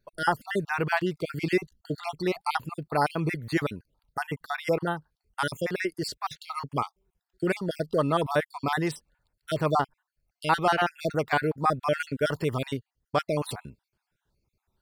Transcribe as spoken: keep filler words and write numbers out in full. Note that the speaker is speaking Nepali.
आफै दरबारी कविले लेखकले आफ्नो प्रारम्भिक जीवन अनि करियरमा आफैलाई स्पष्ट रूपमा कुनै महत्त्व नभएको मानिस अथवा आवारा मर्दका रूपमा वर्णन गर्थे भनी बताउँछन्।